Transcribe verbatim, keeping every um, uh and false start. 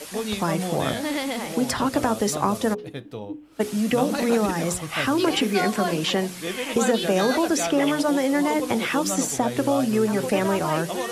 fight for. We talk about this often, but you don't realize how much of your information is available to scammers on the internet and how susceptible you and your family are